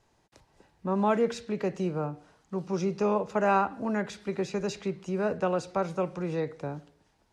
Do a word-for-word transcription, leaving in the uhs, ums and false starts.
Memòria explicativa: l'opositor farà una explicació descriptiva de les parts del projecte.